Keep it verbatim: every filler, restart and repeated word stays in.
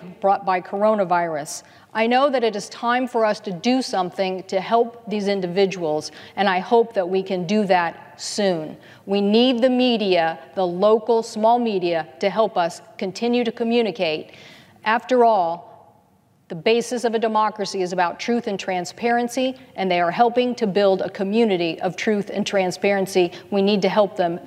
brought by coronavirus. I know that it is time for us to do something to help these individuals, and I hope that we can do that soon. We need the media, the local small media, to help us continue to communicate. After all, the basis of a democracy is about truth and transparency, and they are helping to build a community of truth and transparency. We need to help them